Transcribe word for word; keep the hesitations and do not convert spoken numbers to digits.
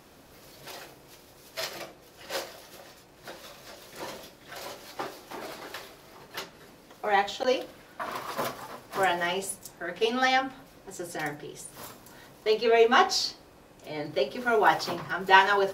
Or actually, for a nice hurricane lamp as a centerpiece. Thank you very much, and thank you for watching. I'm Donna with